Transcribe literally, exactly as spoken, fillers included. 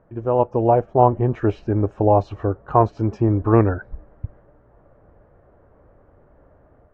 He developed a lifelong interest in the philosopher Constantin Brunner.